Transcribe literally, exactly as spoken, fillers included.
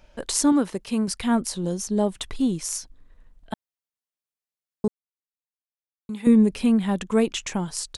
But some of the king's counsellors loved peace, in whom the king had great trust.